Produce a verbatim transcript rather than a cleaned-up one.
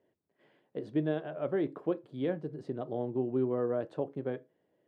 It's been a, a very quick year, didn't it seem that long ago? We were uh, talking about